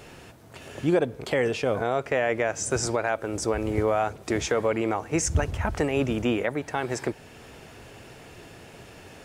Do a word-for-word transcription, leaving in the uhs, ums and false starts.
You got to carry the show. Okay, I guess. This is what happens when you uh, do a show about email. He's like Captain A D D every time his computer